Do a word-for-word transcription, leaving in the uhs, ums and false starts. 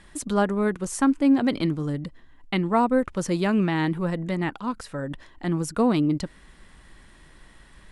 Bludward was something of an invalid, and Robert was a young man who had been at Oxford and was going into